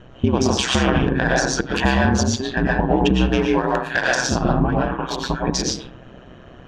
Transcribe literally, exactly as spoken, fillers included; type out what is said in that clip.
He was trained as a chemist and originally worked as a microscopist.